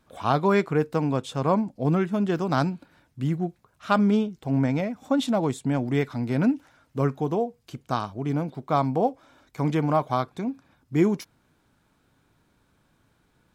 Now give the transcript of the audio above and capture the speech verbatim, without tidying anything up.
과거에 그랬던 것처럼 오늘 현재도 난 미국 한미 동맹에 헌신하고 있으며 우리의 관계는 넓고도 깊다. 우리는 국가안보, 경제문화, 과학 등 매우